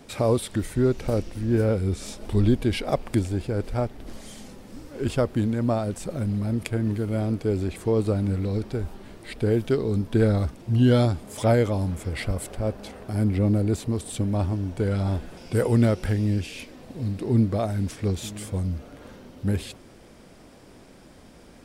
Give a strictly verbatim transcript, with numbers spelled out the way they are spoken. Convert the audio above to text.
das Haus geführt hat, wie er es politisch abgesichert hat. Ich habe ihn immer als einen Mann kennengelernt, der sich vor seine Leute stellte und der mir Freiraum verschafft hat, einen Journalismus zu machen, der, der unabhängig und unbeeinflusst von Mächten